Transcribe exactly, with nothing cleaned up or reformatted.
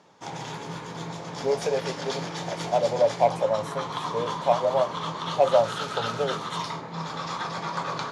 görsel efektlerin, yani arabalar parçalansın, işte kahraman kazansın sonunda